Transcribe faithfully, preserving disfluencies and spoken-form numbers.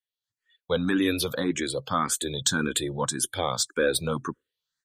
When millions of ages are past in eternity, what is past bears no proportion